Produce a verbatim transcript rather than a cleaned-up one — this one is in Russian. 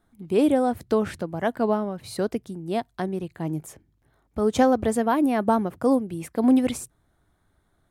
верила в то, что Барак Обама все-таки не американец. Получал образование Обама в Колумбийском университете.